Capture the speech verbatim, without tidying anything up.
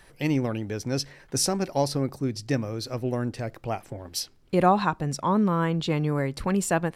any learning business, the summit also includes demos of LearnTech platforms. It all happens online January twenty-seventh